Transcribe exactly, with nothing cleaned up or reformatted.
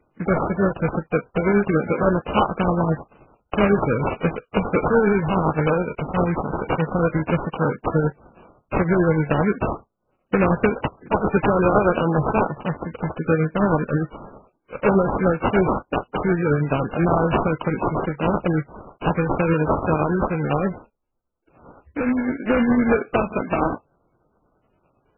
the severity of the, the reading that when a part of our life closes, if, if it's really hard and at the time it's incredibly difficult to, to reinvent, you know, I think that was the journey I went on myself after, after being violent, and almost no choice to reinvent, and now I'm so conscious of that, and having so many storms in life. When you, when you look back at that,